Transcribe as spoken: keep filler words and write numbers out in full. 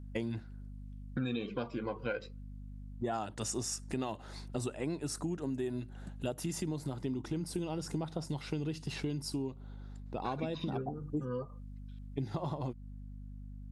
eng. Nee, nee, ich mach die immer breit. Ja, das ist, genau. Also eng ist gut, um den Latissimus, nachdem du Klimmzüge und alles gemacht hast, noch schön richtig schön zu bearbeiten. Aber, ja. Genau.